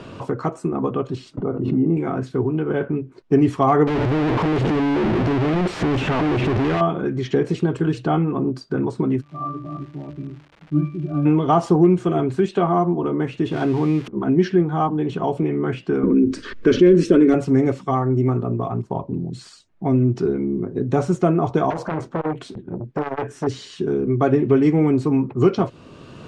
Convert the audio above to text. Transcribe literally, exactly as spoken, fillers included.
auch für Katzen, aber deutlich, deutlich weniger als für Hundewelpen. Denn die Frage, wo bekomme ich den, den Hund, den ich haben möchte, her, die stellt sich natürlich dann und dann muss man die Frage beantworten, möchte ich einen Rassehund von einem Züchter haben oder möchte ich einen Hund, einen Mischling haben, den ich aufnehmen möchte? Und da stellen sich dann eine ganze Menge Fragen, die man dann beantworten muss. Und ähm, das ist dann auch der Ausgangspunkt, der jetzt sich äh, bei den Überlegungen zum Wirtschafts